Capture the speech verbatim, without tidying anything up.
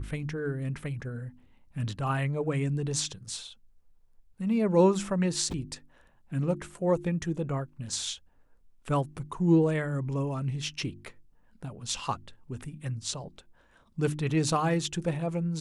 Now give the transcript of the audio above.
fainter and fainter, and dying away in the distance. Then he arose from his seat and looked forth into the darkness, felt the cool air blow on his cheek that was hot with the insult, lifted his eyes to the heavens,